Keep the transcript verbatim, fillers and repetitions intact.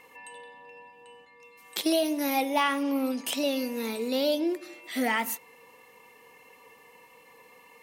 Klingelang und Klingeling, hört